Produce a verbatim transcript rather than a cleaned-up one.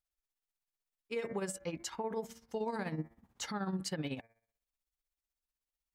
It was a total foreign term to me.